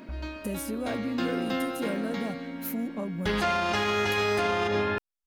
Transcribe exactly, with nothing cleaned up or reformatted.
tẹ̀síwájú lórí títì ọlọ́dà fún ọgbọ̀n ìṣẹ́jú.